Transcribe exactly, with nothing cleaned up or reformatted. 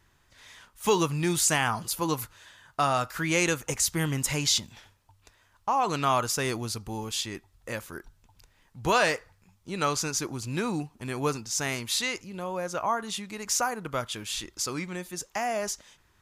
full of new sounds, full of uh, creative experimentation. All in all, to say it was a bullshit effort. But, you know, since it was new and it wasn't the same shit, you know, as an artist, you get excited about your shit. So even if it's ass,